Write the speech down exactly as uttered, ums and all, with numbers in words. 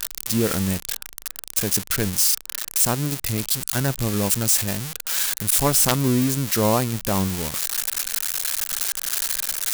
"Dear Annette," said the prince, suddenly taking Anna Pavlovna's hand and for some reason drawing it downward.